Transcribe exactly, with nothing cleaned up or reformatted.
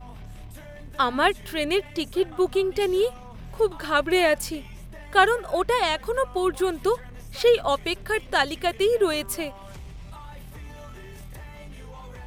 আমার ট্রেনের টিকিট বুকিংটা নিয়ে খুব ঘাবড়ে আছি কারণ ওটা এখনো পর্যন্ত সেই অপেক্ষার তালিকাতেই রয়েছে।